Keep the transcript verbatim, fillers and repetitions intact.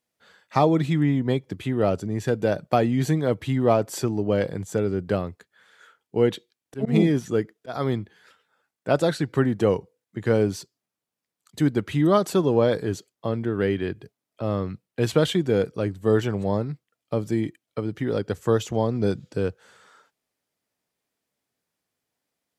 how would he remake the P-Rods? And he said that by using a P-Rod silhouette instead of the dunk, which to Ooh. me is like, I mean, that's actually pretty dope because, dude, the P-Rod silhouette is underrated. Um, especially the like version one of the of the P-Rod, like the first one, the the